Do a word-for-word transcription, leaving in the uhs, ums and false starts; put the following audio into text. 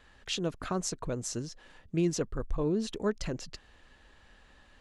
Of consequences means a proposed or tentative